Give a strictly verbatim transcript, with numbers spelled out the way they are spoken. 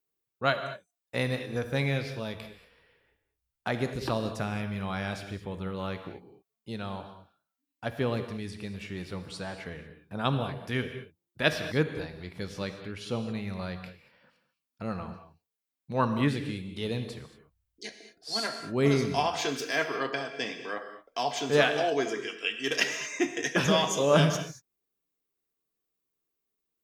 Right. And it, the thing is, like, I get this all the time. You know, I ask people, they're like, you know, I feel like the music industry is oversaturated. And I'm like, dude, that's a good thing because, like, there's so many, like, I don't know, more music you can get into. Yeah. When are, when is options ever a bad thing, bro? Options yeah. are always a good thing. You know? It's awesome.